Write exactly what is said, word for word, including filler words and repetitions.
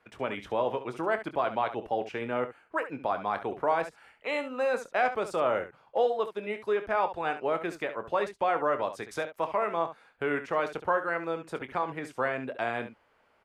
twenty twelve. It was directed by Michael Polcino, written by Michael Price. In this episode, all of the nuclear power plant workers get replaced by robots, except for Homer, who tries to program them to become his friend and